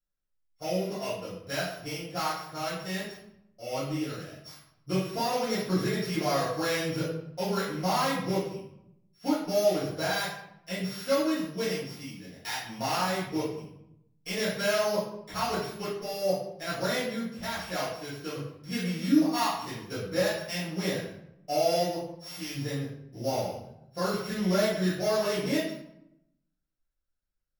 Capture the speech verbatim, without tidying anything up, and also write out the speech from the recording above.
home of the best Gamecocks content on the internet. The following is presented to you by our friends over at MyBookie. Football is back, and so is winning season at MyBookie. N F L, college football, and a brand new cash-out system giving you options to bet and win all season long. First two legs of your parlay hit,